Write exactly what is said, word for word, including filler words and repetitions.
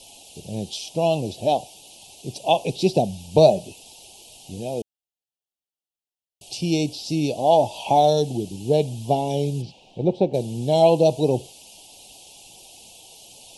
And it's strong as hell. It's all, it's just a bud, you know. T H C, all hard with red vines. It looks like a gnarled up little